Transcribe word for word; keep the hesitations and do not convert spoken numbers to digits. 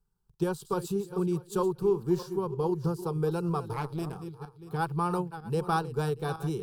त्यसपछि उनी चौथो विश्व बौद्ध सम्मेलनमा भाग लिन काठमाडौँ, नेपाल गएका थिए।